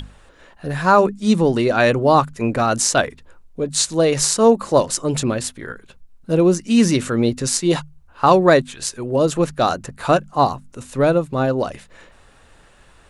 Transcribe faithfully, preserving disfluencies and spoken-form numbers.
and how evilly I had walked in God's sight, which lay so close unto my spirit, that it was easy for me to see how righteous it was with God to cut off the thread of my life,